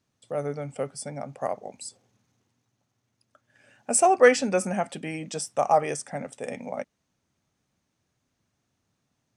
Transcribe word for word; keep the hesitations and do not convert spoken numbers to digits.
rather than focusing on problems. A celebration doesn't have to be just the obvious kind of thing, like